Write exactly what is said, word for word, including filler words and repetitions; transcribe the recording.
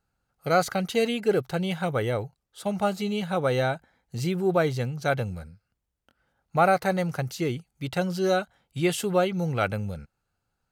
राजखान्थियारि गोरोबथानि हाबायाव संभाजीनि हाबाया जिवुबाईजों जादोंमोन, माराठा नेमखान्थियै बिथांजोआ येसुबाई मुं लादोंमोन।